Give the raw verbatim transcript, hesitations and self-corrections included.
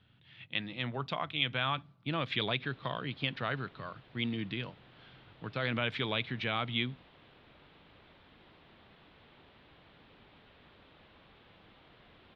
And, and we're talking about, you know, if you like your car, you can't drive your car. Green New Deal. We're talking about if you like your job, you